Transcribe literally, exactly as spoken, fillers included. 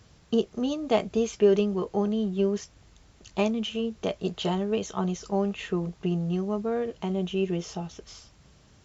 it means that this building will only use energy that it generates on its own through renewable energy resources